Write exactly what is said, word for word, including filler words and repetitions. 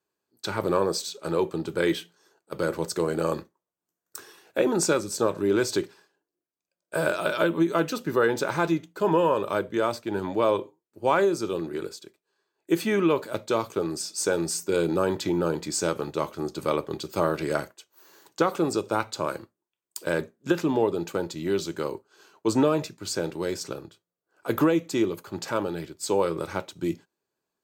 to have an honest and open debate about what's going on. Eamon says it's not realistic. Uh, I, I, I'd just be very interested. Had he come on, I'd be asking him, well, why is it unrealistic? If you look at Docklands since the nineteen ninety-seven Docklands Development Authority Act, Docklands at that time, uh, little more than twenty years ago, was ninety percent wasteland. A great deal of contaminated soil that had to be